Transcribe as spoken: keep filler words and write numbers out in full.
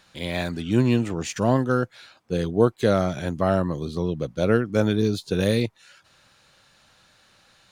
and the unions were stronger. The work uh, environment was a little bit better than it is today.